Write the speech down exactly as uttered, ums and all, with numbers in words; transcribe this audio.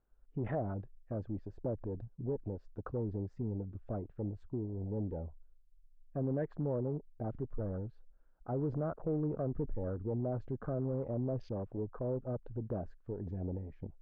He had, as we suspected, witnessed the closing scene of the fight from the schoolroom window. And the next morning, after prayers, I was not wholly unprepared when Master Conway and myself were called up to the desk for examination.